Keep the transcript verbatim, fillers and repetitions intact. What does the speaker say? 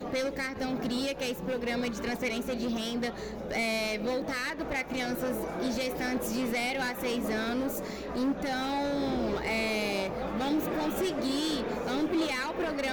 pelo cartão CRIA, que é esse programa de transferência de renda é, voltado para crianças e gestantes de zero a seis anos. Então, é, vamos conseguir ampliar o programa